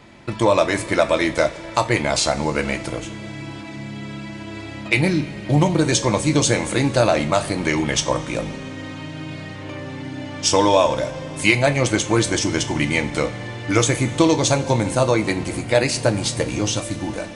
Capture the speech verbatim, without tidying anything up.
a la vez que la paleta, apenas a nueve metros. En él, un hombre desconocido se enfrenta a la imagen de un escorpión. Solo ahora, cien años después de su descubrimiento, los egiptólogos han comenzado a identificar esta misteriosa figura.